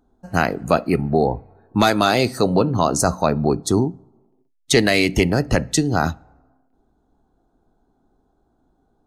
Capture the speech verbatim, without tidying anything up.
hại và yểm bùa, mãi mãi không muốn họ ra khỏi bùa chú. Chuyện này thì nói thật chứ hả?